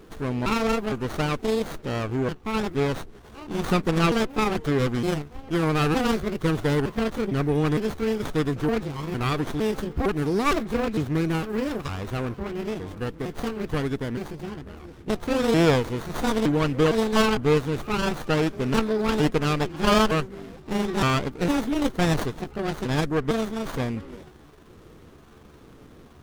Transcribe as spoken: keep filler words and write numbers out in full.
from all over the southeast uh, who are part of this. It's something I look forward to every year. You know, and I realize when it comes to agriculture, number one industry in the state of Georgia, and obviously it's important. A lot of Georgians may not realize how important it is, but it's something we try to get that message out about. It truly is. It's a seventy-one billion dollars business, fine state, the number one economic driver, and uh, it, it has many facets, of course, in agribusiness and